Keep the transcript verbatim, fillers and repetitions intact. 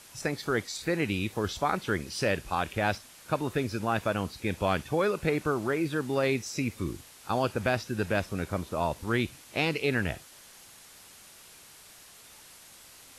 Thanks for Xfinity for sponsoring said podcast. A couple of things in life I don't skimp on. Toilet paper, razor blades, seafood. I want the best of the best when it comes to all three. And internet.